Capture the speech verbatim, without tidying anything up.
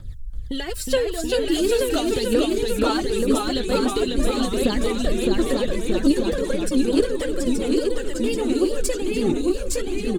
life style